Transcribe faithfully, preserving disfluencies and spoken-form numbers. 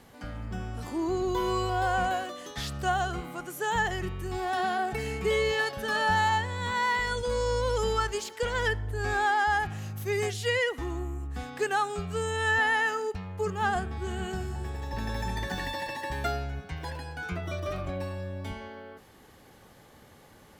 A rua estava deserta e até a lua discreta fingiu que não deu por nada.